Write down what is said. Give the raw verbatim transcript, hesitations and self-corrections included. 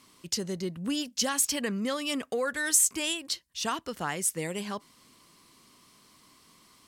To the did we just hit a million orders stage? Shopify's there to help